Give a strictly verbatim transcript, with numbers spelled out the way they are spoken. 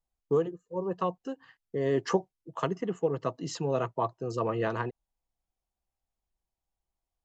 Böyle bir forvet attı. E, çok kaliteli forvet attı isim olarak baktığın zaman yani hani